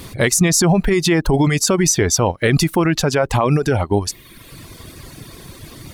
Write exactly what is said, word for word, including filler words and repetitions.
엑스니에스 홈페이지의 도구 및 서비스에서 엠티 포를 찾아 다운로드하고